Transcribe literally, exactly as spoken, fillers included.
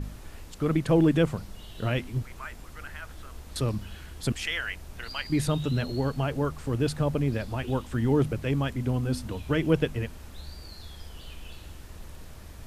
It's going to be totally different, right? We might, we're going to have some, some, some sharing. There might be something that work, might work for this company that might work for yours, but they might be doing this and doing great with it, and it